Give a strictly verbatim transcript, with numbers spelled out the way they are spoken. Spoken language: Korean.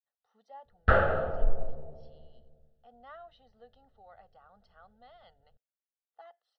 부자 동네에 살고 있지. And now she's looking for a downtown man. That's